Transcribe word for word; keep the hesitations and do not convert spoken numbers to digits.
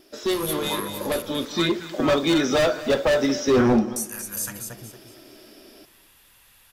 Senyewe Abatutsi ku mabwiriza ya Padiri Serumu.